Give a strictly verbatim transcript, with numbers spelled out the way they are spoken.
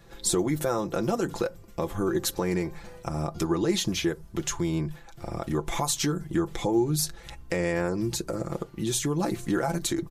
So we found another clip of her explaining uh, the relationship between uh, your posture, your pose, and uh, just your life, your attitude.